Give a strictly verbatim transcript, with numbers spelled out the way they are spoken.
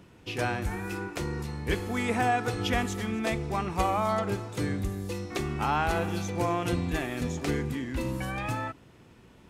If we have a chance to make one heart of two, I just wanna dance with you.